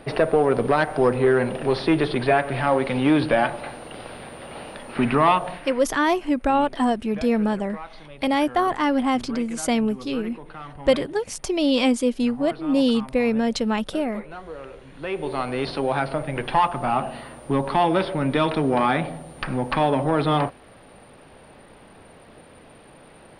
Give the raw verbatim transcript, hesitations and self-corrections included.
Step over to the blackboard here and we'll see just exactly how we can use that. If we draw... It was I who brought up your dear mother, and I thought I would have to do the same with you. But it looks to me as if you wouldn't need very much of my care. Labels on these, so we'll have something to talk about. We'll call this one delta y, and we'll call the horizontal